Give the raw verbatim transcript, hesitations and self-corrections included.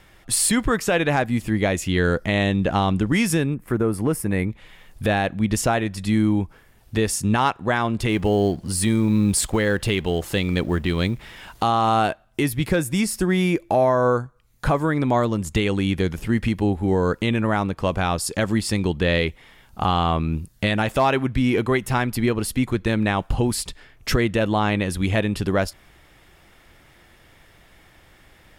Super excited to have you three guys here. And um, the reason for those listening that we decided to do this not round table, Zoom square table thing that we're doing uh, is because these three are covering the Marlins daily. They're the three people who are in and around the clubhouse every single day. Um, and I thought it would be a great time to be able to speak with them now post trade deadline as we head into the rest.